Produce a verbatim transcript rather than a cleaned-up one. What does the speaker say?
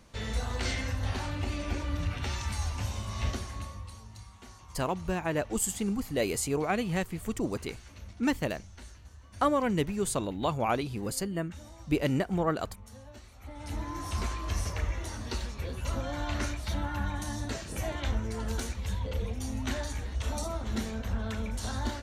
تربى على أسس مثلى يسير عليها في فتوته. مثلا أمر النبي صلى الله عليه وسلم بأن نأمر الأطفال